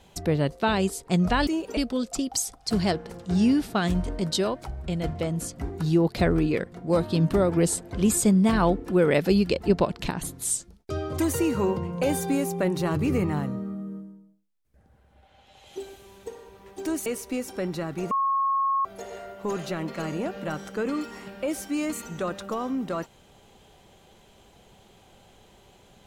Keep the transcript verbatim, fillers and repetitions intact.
expert advice and valuable tips to help you find a job and advance your career. Work in Progress. Listen now wherever you get your podcasts. ਤੁਸੀਂ ਹੋ S B S Punjabi ਦੇ ਨਾਲ। ਤੁਸੀਂ S B S Punjabi ਦੇ ਹੋਰ ਜਾਣਕਾਰੀਆਂ ਪ੍ਰਾਪਤ ਕਰੋ s b s dot com dot